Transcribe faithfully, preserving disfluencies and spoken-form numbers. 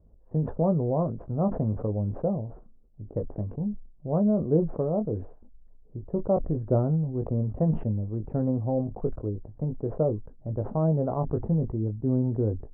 Since one wants nothing for oneself, he kept thinking, why not live for others? He took up his gun with the intention of returning home quickly to think this out and to find an opportunity of doing good.